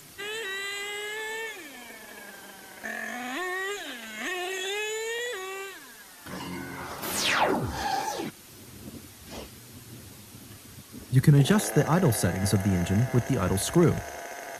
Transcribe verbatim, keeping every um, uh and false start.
You can adjust the idle settings of the engine with the idle screw.